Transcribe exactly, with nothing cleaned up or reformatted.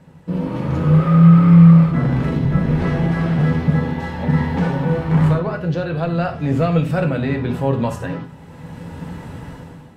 صار وقت نجرب هلا نظام الفرمله بالفورد ماستنج.